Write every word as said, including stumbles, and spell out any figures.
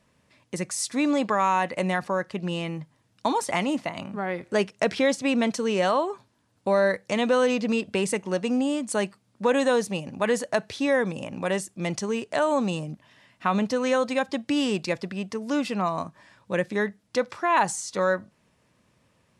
is extremely broad, and therefore it could mean almost anything. Right. Like, appears to be mentally ill or inability to meet basic living needs. Like, what do those mean? What does appear mean? What does mentally ill mean? How mentally ill do you have to be? Do you have to be delusional? What if you're depressed or